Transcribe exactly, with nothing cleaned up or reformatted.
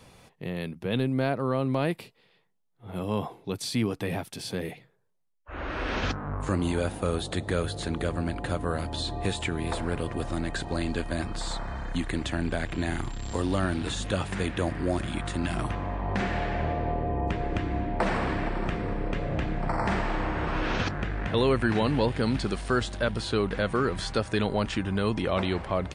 And Ben and Matt are on mic. Oh, let's see what they have to say. From U F Os to ghosts and government cover-ups, history is riddled with unexplained events. You can turn back now or learn the stuff they don't want you to know. Hello everyone, welcome to the first episode ever of Stuff They Don't Want You to Know, the audio podcast